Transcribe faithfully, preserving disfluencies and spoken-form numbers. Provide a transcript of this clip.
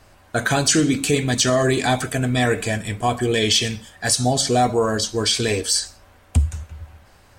The country became majority African American in population as most laborers were slaves.